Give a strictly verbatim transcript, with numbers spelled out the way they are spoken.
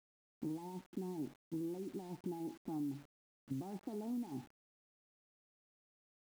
last night, late last night from Barcelona.